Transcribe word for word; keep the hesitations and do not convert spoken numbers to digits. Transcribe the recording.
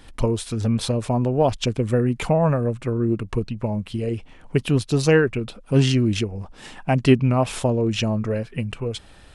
posted himself on the watch at the very corner of the Rue de Petit-Banquier, which was deserted, as usual, and did not follow Jondrette into it.